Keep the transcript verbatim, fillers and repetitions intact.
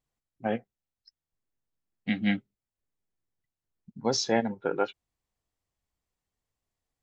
أيوه. اهم. بُص يعني ما تقلقش.